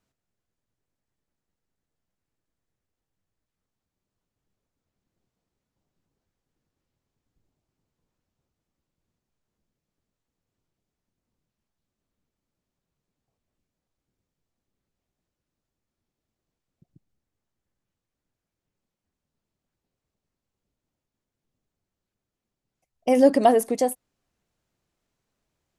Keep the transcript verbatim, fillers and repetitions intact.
¿Es lo que más escuchas?